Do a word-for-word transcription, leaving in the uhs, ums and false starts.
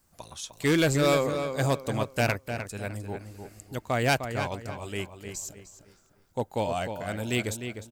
palossa. Kyllä se on ehdottoman tärkeää, sillä niin kuin joka jätkä on oltava liikkeessä koko aika ja ne